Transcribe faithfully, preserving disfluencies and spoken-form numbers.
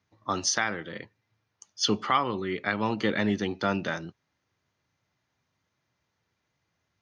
on Saturday, so probably I won't get anything done then.